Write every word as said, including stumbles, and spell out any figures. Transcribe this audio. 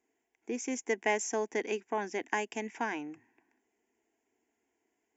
This is the best Salted Egg Prawns that I can find.